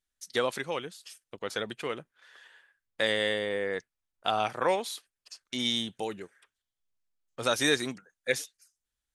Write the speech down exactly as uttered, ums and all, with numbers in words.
Lleva frijoles, lo cual será habichuela, eh, arroz y pollo. O sea, así de simple. Es,